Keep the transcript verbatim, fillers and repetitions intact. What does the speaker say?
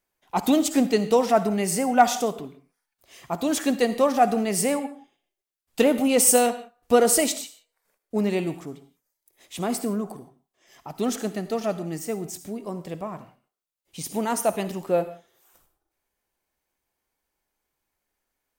Atunci când te întorci la Dumnezeu, lași totul. Atunci când te întorci la Dumnezeu, trebuie să părăsești unele lucruri. Și mai este un lucru. Atunci când te întorci la Dumnezeu, îți pui o întrebare. Și spun asta pentru că